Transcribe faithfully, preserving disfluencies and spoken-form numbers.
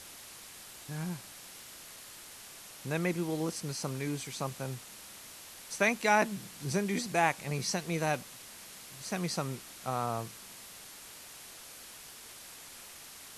Yeah. And then maybe we'll listen to some news or something. Thank God Zindu's back, and he sent me that. He sent me some. Uh,